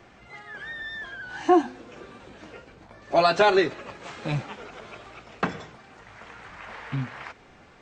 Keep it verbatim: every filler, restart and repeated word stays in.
Hola, Charlie. Eh.